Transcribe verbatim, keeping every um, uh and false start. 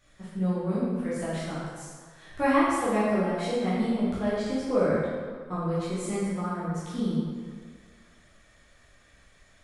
no room for such thoughts. Perhaps the recollection that he had pledged his word, on which his sense of honor was keen,